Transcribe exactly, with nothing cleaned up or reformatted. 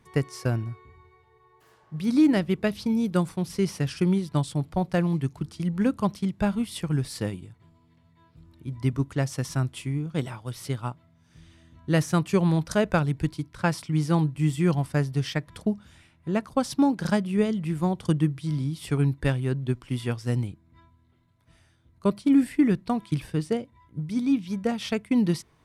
Stetson. Billy n'avait pas fini d'enfoncer sa chemise dans son pantalon de coutil bleu quand il parut sur le seuil. Il déboucla sa ceinture et la resserra. La ceinture montrait, par les petites traces luisantes d'usure en face de chaque trou, l'accroissement graduel du ventre de Billy sur une période de plusieurs années. Quand il eut vu le temps qu'il faisait, Billy vida chacune de ses